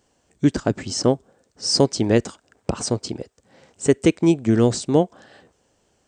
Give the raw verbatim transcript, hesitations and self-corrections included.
ultra puissant, centimètre par centimètre. Cette technique du lancement